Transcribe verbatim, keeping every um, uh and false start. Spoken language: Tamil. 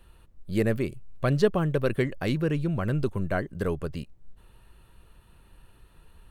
எனவே பஞ்ச பாண்டவர்கள் ஐவரையும் மணந்து கொண்டாள் திரௌபதி.